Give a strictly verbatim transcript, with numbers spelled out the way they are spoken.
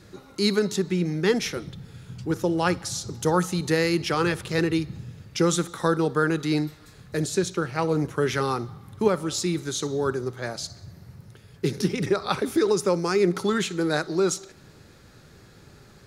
even to be mentioned with the likes of Dorothy Day, John F. Kennedy, Joseph Cardinal Bernardin, and Sister Helen Prejean, who have received this award in the past. Indeed, I feel as though my inclusion in that list